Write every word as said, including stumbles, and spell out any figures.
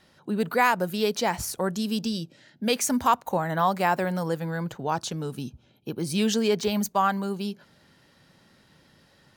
We would grab a V H S or D V D, make some popcorn, and all gather in the living room to watch a movie. It was usually a James Bond movie